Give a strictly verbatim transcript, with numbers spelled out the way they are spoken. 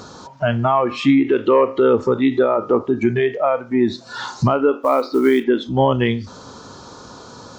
And now she, the daughter Farida, Doctor Junaid Arbi's mother, passed away this morning.